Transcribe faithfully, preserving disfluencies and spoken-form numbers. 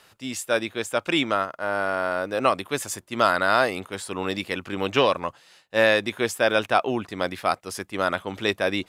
artista di questa prima, eh, no, di questa settimana, in questo lunedì che è il primo giorno eh, di questa in realtà ultima di fatto settimana completa di